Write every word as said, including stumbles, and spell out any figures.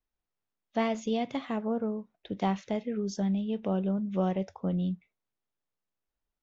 وضعیت هوا رو تو دفتر روزانه بالن وارد کنین.